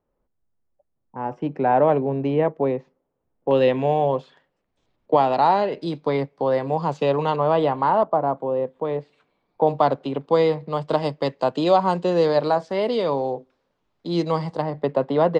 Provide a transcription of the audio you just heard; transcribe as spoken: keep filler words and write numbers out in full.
Ah, sí, claro, algún día pues podemos cuadrar y pues podemos hacer una nueva llamada para poder pues compartir pues nuestras expectativas antes de ver la serie o y nuestras expectativas